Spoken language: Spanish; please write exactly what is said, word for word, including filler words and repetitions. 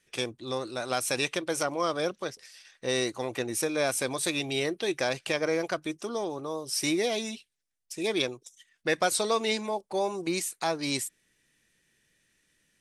que lo- la- las series que empezamos a ver, pues, eh, como quien dice, le hacemos seguimiento y cada vez que agregan capítulo, uno sigue ahí, sigue viendo. Me pasó lo mismo con Vis a Vis.